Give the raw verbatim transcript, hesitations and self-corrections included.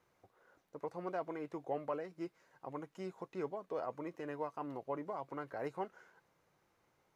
তো প্ৰথমতে আপুনি এইটো গম পালে কি আপোনাৰ কি ক্ষতি হ'ব তো আপুনি তেনেকুৱা কাম নকৰিব আপোনাৰ গাড়ীখন